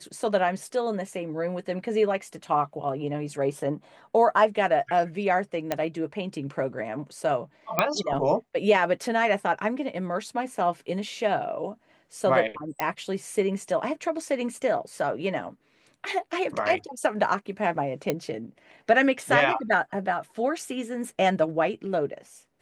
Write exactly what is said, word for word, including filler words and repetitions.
so that I'm still in the same room with him, because he likes to talk while, you know, he's racing. Or I've got a, a V R thing that I do a painting program. So, oh, that's you know, cool. But yeah, but tonight I thought I'm going to immerse myself in a show so right. that I'm actually sitting still. I have trouble sitting still. So, you know, I, I, have, to, right. I have to have something to occupy my attention. But I'm excited yeah. about, about Four Seasons and The White Lotus.